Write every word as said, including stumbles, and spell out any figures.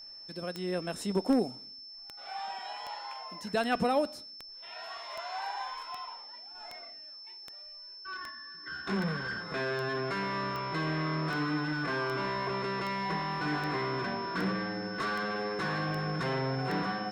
Je devrais dire merci beaucoup. Une petite dernière pour la route.